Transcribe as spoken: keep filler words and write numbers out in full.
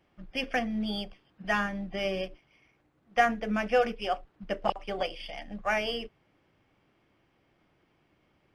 different needs than the than the majority of the population, right?